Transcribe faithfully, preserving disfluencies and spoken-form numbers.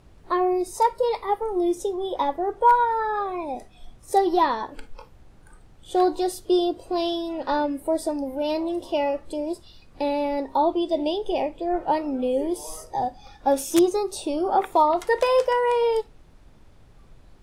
our second ever Lucy we ever bought. So yeah, she'll just be playing um, for some random characters, and I'll be the main character on news uh, of season two of Fall of the Bakery.